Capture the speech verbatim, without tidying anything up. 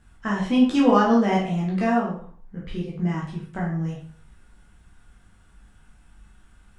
I think you ought to let Anne go, repeated Matthew firmly.